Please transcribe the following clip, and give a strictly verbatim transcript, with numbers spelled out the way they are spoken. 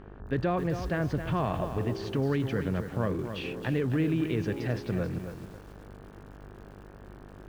The Darkness stands apart with its story-driven approach, and it really is a testament